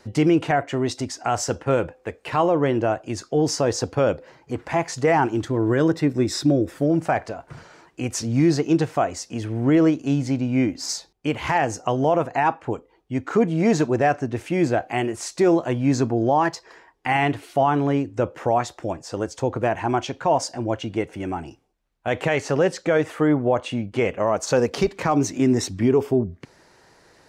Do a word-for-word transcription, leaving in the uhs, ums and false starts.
Dimming characteristics are superb. The color render is also superb. It packs down into a relatively small form factor. Its user interface is really easy to use. It has a lot of output. You could use it without the diffuser and it's still a usable light. And finally, the price point. So let's talk about how much it costs and what you get for your money. Okay, so let's go through what you get. All right, so the kit comes in this beautiful